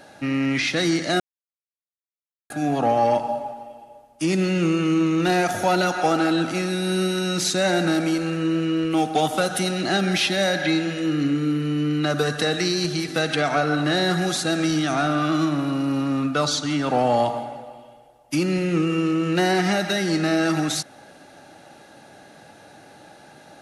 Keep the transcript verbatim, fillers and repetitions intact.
شيئا كفورا إنا خلقنا الإنسان من نطفة أمشاج نبتليه فجعلناه سميعا بصيرا إنا هديناه